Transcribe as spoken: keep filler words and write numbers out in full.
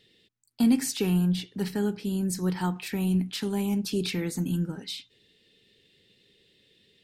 In exchange, the Philippines would help train Chilean teachers in English.